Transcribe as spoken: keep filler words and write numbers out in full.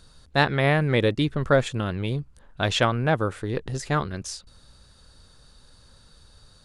That man made a deep impression on me. I shall never forget his countenance.